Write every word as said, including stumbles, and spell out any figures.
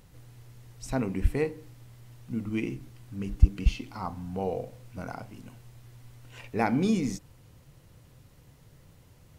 Ça nous de fait, nous devons mettre péché à mort dans la vie. Non? La mise